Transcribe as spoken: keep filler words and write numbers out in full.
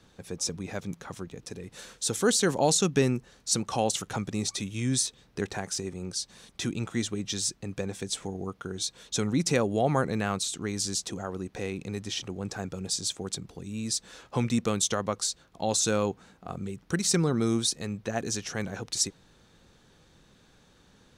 benefits that we haven't covered yet today. So first, there have also been some calls for companies to use their tax savings to increase wages and benefits for workers. So in retail, Walmart announced raises to hourly pay in addition to one-time bonuses for its employees. Home Depot and Starbucks also uh, made pretty similar moves, and that is a trend I hope to see.